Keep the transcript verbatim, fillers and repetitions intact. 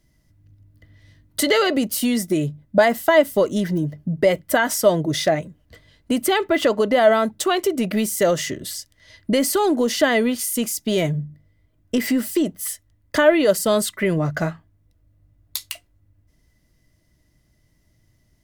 Today wey be Tuesday, by five for evening, better sun go shine. The temperature go dey around twenty degrees Celsius. The sun go shine reach six p m If you fit, carry your sunscreen waka.